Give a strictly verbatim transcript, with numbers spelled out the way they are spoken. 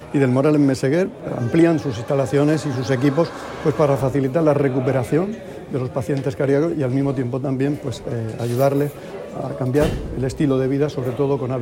y del Moral en Meseguer amplían sus instalaciones y sus equipos pues para facilitar la recuperación de los pacientes cardíacos y al mismo tiempo también pues, eh, ayudarles a cambiar el estilo de vida, sobre todo con